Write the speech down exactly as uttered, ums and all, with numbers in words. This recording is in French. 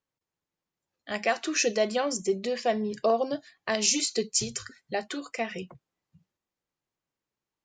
Un cartouche d'alliance des deux familles orne à juste titre la tour carrée.